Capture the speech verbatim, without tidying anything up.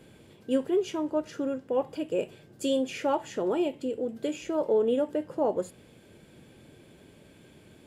Ukraine সংকট শুরুর পর থেকে চীন সব সময় একটি উদ্দেশ্য ও নিরপেক্ষ অবস্থা